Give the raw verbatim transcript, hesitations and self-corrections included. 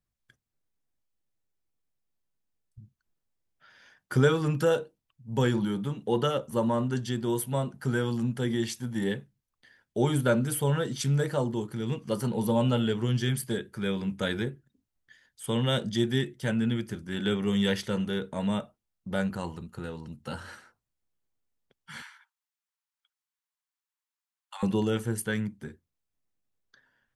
Cleveland'a bayılıyordum. O da zamanında Cedi Osman Cleveland'a geçti diye. O yüzden de sonra içimde kaldı o Cleveland. Zaten o zamanlar LeBron James de Cleveland'daydı. Sonra Cedi kendini bitirdi. LeBron yaşlandı ama ben kaldım Cleveland'da. Anadolu Efes'ten gitti.